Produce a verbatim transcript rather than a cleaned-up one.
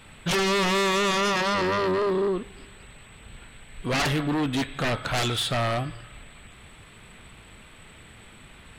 वाहिगुरु जी का खालसा